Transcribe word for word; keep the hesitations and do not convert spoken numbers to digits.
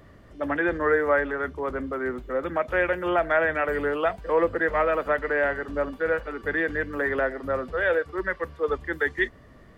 இந்த மனித நுழைவாயில் இறக்குவது என்பது இருக்கிறது. மற்ற இடங்கள்லாம் மேலை நாடுகளில் எல்லாம் எவ்வளவு பெரிய பாதாள சாக்கடையாக இருந்தாலும் சரி, அது பெரிய நீர்நிலைகளாக இருந்தாலும் சரி, அதை தூய்மைப்படுத்துவதற்கு இன்றைக்கு